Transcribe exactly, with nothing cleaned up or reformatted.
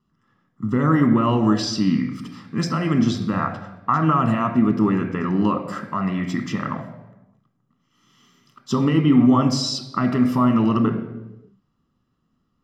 Very well received. And it's not even just that. I'm not happy with the way that they look on the YouTube channel. So maybe once I can find a little bit